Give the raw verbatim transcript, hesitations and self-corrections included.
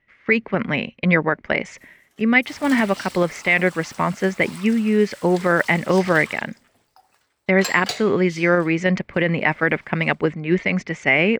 frequently in your workplace, you might just want to have a couple of standard responses that you use over and over again. There is absolutely zero reason to put in the effort of coming up with new things to say